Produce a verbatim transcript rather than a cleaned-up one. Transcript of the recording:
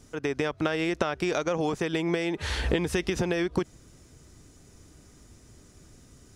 दे दें अपना ये, ताकि अगर होलसेलिंग में इन, इनसे किसी ने भी कुछ